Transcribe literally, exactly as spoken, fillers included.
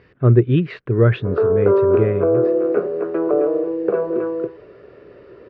On the east, the Russians had made some gains.